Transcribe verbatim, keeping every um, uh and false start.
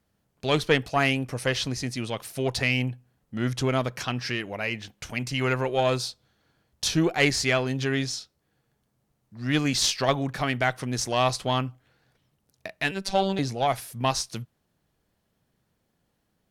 Bloke's been playing professionally since he was like fourteen. Moved to another country at what age? twenty, whatever it was. Two A C L injuries. Really struggled coming back from this last one. And the toll on his life must have